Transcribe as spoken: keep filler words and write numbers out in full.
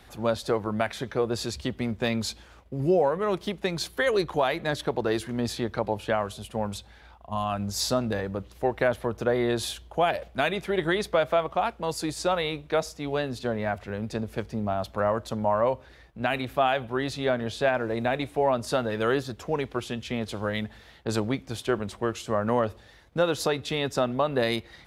West over Mexico. This is keeping things warm. It'll keep things fairly quiet next couple days. We may see a couple of showers and storms on Sunday, but the forecast for today is quiet. ninety-three degrees by five o'clock, mostly sunny, gusty winds during the afternoon, ten to fifteen miles per hour. Tomorrow, ninety-five, breezy on your Saturday, ninety-four on Sunday. There is a twenty percent chance of rain as a weak disturbance works to our north. Another slight chance on Monday.